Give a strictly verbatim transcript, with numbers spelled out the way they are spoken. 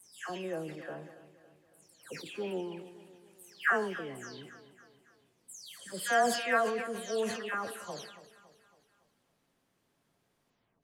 unrelatable, the beginning and the end. The thirsty waters water without hope.